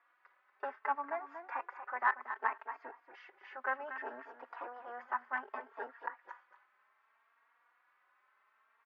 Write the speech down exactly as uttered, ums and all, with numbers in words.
If governments tax products like su- sh- sugary drinks, they can reduce suffering and save lives.